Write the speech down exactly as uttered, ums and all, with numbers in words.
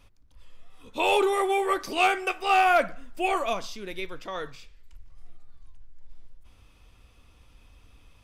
Hodor will reclaim the flag for... Oh, shoot, I gave her charge.